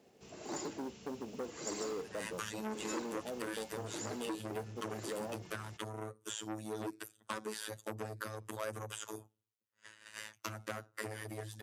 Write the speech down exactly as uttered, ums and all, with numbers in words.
Přinčil pod prstem značí turecký diktátor svůj lid, aby se oblékal po Evropsku. A tak hvězdy